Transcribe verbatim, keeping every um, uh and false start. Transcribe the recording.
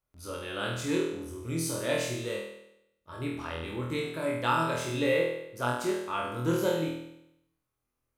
जनेलांचेर अजुनूय सरे आशिल्ले आनी भायले वटेन कांय डाग आशिल्ले जांचेर आडनदर जाल्ली.